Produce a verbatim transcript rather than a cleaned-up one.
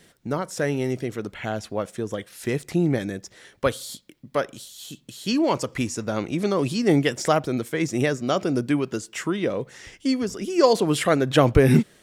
not saying anything for the past, what feels like fifteen minutes, but he, but he, he wants a piece of them, even though he didn't get slapped in the face and he has nothing to do with this trio. He was, he also was trying to jump in.